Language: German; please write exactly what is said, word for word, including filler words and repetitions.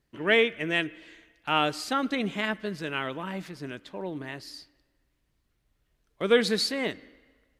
great, and then uh, something happens and our life is in a total mess. Or there's a sin.